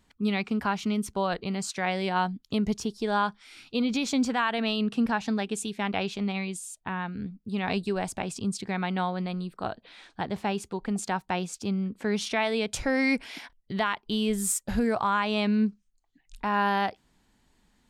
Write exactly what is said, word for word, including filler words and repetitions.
you know, concussion in sport in Australia in particular. In addition to that, I mean, Concussion Legacy Foundation, there is, um, you know, a U S-based Instagram, I know, and then you've got like the Facebook and stuff based in for Australia too. That is who I am, uh,